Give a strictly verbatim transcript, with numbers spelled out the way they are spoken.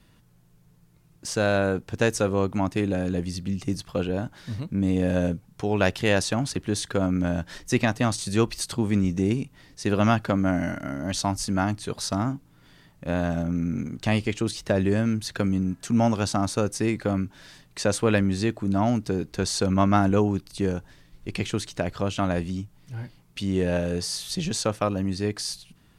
Ça, peut-être ça va augmenter la, la visibilité du projet, mm-hmm. mais euh, pour la création, c'est plus comme... Euh, tu sais, quand tu es en studio puis tu trouves une idée, c'est vraiment comme un, un sentiment que tu ressens. Euh, quand il y a quelque chose qui t'allume, c'est comme une... Tout le monde ressent ça, tu sais, comme que ça soit la musique ou non, tu as ce moment-là où il y a, y a quelque chose qui t'accroche dans la vie. Ouais. Puis euh, c'est juste ça, faire de la musique.